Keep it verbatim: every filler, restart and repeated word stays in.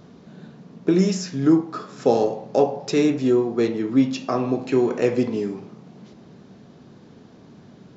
Please Look For Octavio when YOU REACH Ang Mo Kio Avenue